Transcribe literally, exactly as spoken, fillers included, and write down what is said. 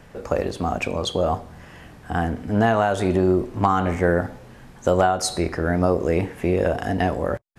The plate is modular as well. And, and that allows you to monitor the loudspeaker remotely via a network.